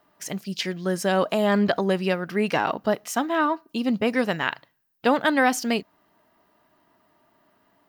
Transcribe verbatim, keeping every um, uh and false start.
and featured Lizzo and Olivia Rodrigo, but somehow even bigger than that. Don't underestimate